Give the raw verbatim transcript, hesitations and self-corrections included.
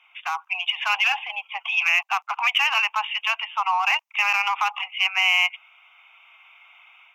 Quindi ci sono diverse iniziative, a cominciare dalle passeggiate sonore che verranno fatte insieme